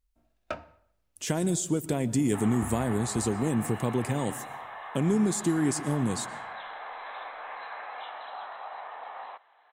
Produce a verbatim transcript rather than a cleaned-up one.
China's swift I D of a new virus is a win for public health. A new mysterious illness